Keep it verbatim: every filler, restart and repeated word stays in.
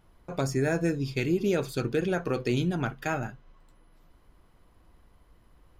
capacidad de digerir y absorber la proteína marcada.